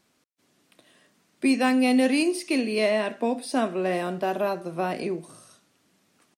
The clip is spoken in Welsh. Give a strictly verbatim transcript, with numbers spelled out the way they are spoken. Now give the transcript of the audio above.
Bydd angen yr un sgiliau ar bob safle ond ar raddfa uwch